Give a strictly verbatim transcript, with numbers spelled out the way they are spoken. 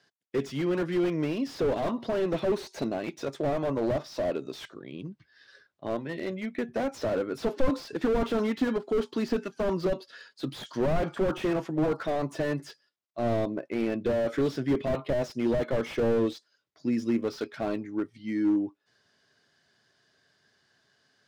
it's you interviewing me, so I'm playing the host tonight. That's why I'm on the left side of the screen. Um, and, and you get that side of it. So, folks, if you're watching on YouTube, of course, please hit the thumbs up. Subscribe to our channel for more content. Um, and uh, if you're listening via podcast and you like our shows, please leave us a kind review.